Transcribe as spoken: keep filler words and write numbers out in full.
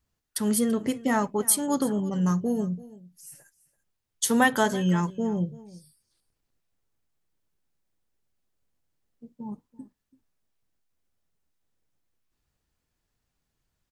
정신도 피폐하고 친구도 못 만나고 주말까지 일하고 그리고